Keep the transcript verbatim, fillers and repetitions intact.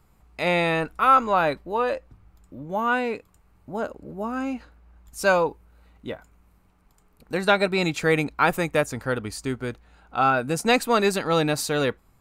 And I'm like, what? Why? What? Why? So, yeah. There's not going to be any trading. I think that's incredibly stupid. Uh, this next one isn't really necessarily a